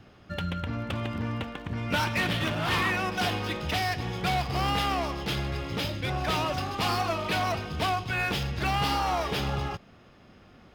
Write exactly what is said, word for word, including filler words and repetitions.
Now if you feel that you can't go on because all of your hope is gone,